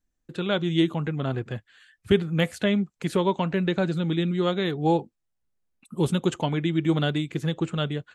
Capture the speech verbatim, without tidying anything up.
चल रहा है, अभी यही कंटेंट बना लेते हैं। फिर नेक्स्ट टाइम किसी और का कंटेंट देखा जिसमें मिलियन व्यू आ गए, वो उसने कुछ कॉमेडी वीडियो बना दी, किसी ने कुछ बना दिया,